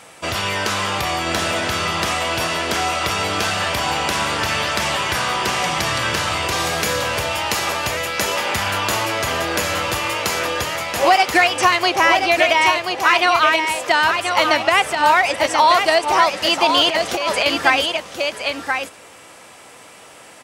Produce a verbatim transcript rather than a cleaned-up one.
Great time we've had here today. I know I'm stuffed, and the best part is this all goes to help feed the need of kids in Christ.